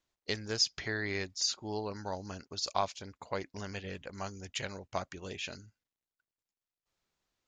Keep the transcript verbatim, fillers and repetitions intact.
In this period school enrollment was often quite limited among the general population.